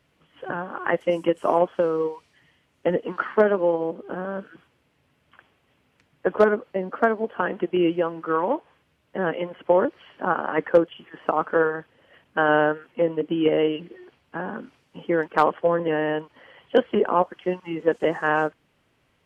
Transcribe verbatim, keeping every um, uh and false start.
Uh, I think it's also an incredible, um, incredible, incredible time to be a young girl uh, in sports. Uh, I coach youth soccer um, in the D A um, here in California, and just the opportunities that they have